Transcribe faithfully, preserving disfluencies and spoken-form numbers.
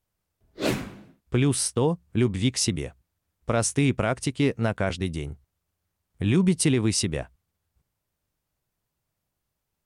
Плюс сто – любви к себе. Простые практики на каждый день. Любите ли вы себя?